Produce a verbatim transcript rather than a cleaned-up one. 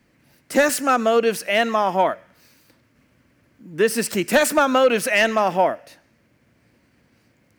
Test my motives and my heart. This is key. Test my motives and my heart.